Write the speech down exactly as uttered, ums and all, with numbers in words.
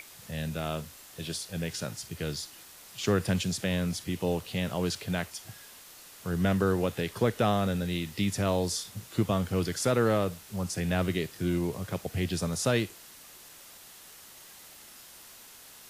And uh, it just, it makes sense because short attention spans, people can't always connect, remember what they clicked on, and they need details, coupon codes, et cetera once they navigate through a couple pages on the site.